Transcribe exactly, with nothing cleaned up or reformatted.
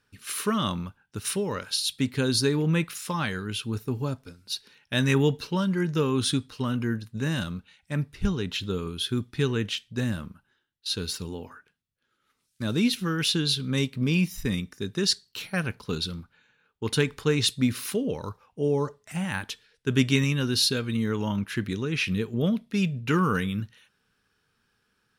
from the forests, because they will make fires with the weapons, and they will plunder those who plundered them, and pillage those who pillaged them, says the Lord. Now, these verses make me think that this cataclysm will take place before or at the beginning of the seven-year-long tribulation. It won't be during